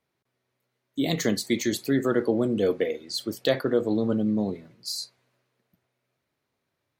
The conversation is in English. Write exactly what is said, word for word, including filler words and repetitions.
The entrance features three vertical window bays with decorative aluminum mullions.